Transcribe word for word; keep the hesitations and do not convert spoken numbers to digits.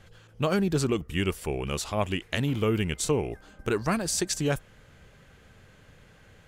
Not only does it look beautiful and there was hardly any loading at all, but it ran at sixty F P S